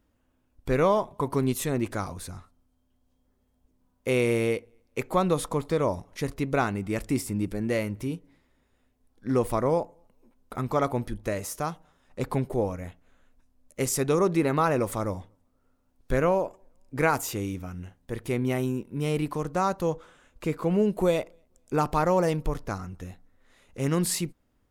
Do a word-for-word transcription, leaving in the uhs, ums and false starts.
però con cognizione di causa. E, e quando ascolterò certi brani di artisti indipendenti lo farò ancora con più testa e con cuore, e se dovrò dire male lo farò. Però grazie Ivan, perché mi hai, mi hai ricordato che comunque la parola è importante e non si